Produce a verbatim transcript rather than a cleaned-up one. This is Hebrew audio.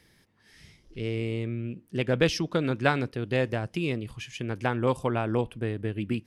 לגבי שוק הנדל"ן, אתה יודע דעתי, אני חושב שנדל"ן לא יכול לעלות בריבית